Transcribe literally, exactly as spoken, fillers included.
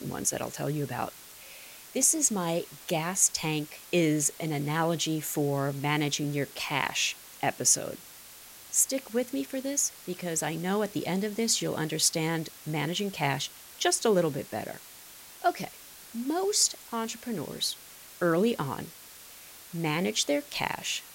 ones that I'll tell you about. This is my gas tank is an analogy for managing your cash episode. Stick with me for this because I know at the end of this you'll understand managing cash just a little bit better. Okay, most entrepreneurs early on manage their cash